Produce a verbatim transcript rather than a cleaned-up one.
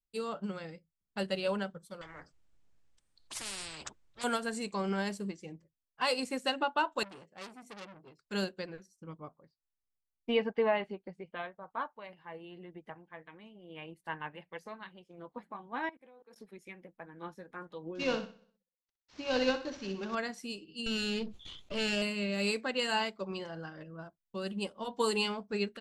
Digo nueve. Faltaría una persona más. Sí. O no sé si con nueve es suficiente. Ah, y si está el papá, pues diez. Ahí sí seríamos diez. Pero depende si está el papá, pues. Sí, eso te iba a decir que si estaba el papá, pues ahí lo invitamos a él también y ahí están las diez personas. Y si no, pues con nueve creo que es suficiente para no hacer tanto bulto. Sí, yo, sí, yo digo que sí, mejor así. Y eh, ahí hay variedad de comida, la verdad. Podría, o podríamos pedir